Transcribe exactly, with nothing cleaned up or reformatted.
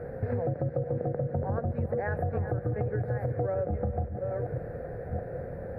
Auntie's asking for fingers to scrub.